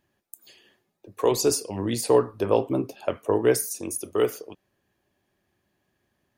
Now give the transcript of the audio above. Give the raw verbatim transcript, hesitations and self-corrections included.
The process of resort development have progressed since the birth of